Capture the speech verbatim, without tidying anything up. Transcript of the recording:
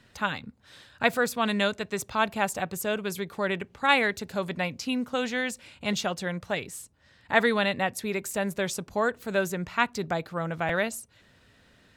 time. I first want to note that this podcast episode was recorded prior to covid nineteen closures and shelter in place. Everyone at NetSuite extends their support for those impacted by coronavirus.